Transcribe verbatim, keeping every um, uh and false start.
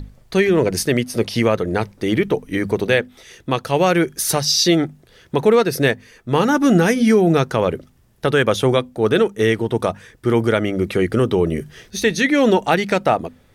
というのがですねみっつのキーワードになっているということで、まあ、変わる、刷新、まあ、これはですね学ぶ内容が変わる。例えば小学校での英語とかプログラミング教育の導入、そして授業のあり方、まあ